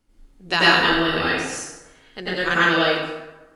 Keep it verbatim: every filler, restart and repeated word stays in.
that Emily likes. And they're kind of like